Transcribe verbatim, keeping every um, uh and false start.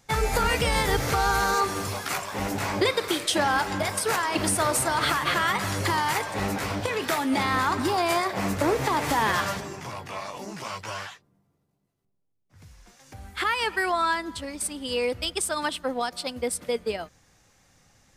Unforgettable. Let the beat drop, that's right. Keep it so, so hot, hot, hot. Here we go now, yeah. Boom, papa. Hi everyone, Jersey here. Thank you so much for watching this video.